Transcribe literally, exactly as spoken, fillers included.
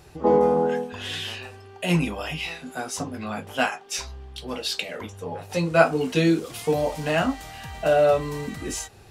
Anyway, uh, something like that. What a scary thought. I think that will do for now. Um, it's